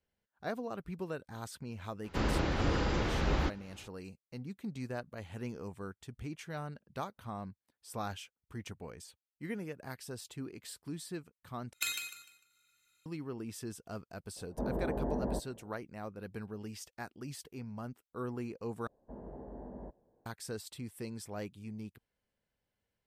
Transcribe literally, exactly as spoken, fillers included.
I have a lot of people that ask me how they can support the show financially, and you can do that by heading over to patreon.com slash preacherboys. You're going to get access to exclusive content, releases of episodes. I've got a couple episodes right now that have been released at least a month early over access to things like unique